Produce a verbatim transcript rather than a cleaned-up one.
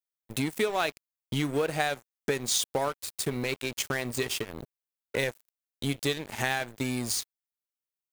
Do you feel like you would have been sparked to make a transition if you didn't have these